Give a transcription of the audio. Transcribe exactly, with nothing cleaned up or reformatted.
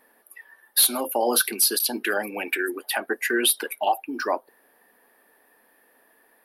Snowfall is consistent during winter with temperatures that often drop